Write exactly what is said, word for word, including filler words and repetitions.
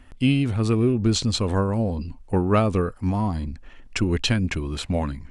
Eve has a little business of her own, or rather mine, to attend to this morning.